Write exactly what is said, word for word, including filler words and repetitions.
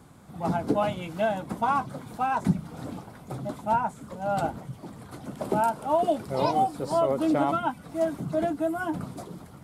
บ่ให้ปล่อยอีกเด้อฟาดฟาดฟาดเออฟาดโอ้โอ้ดึงขึ้นมาดึงขึ้นมา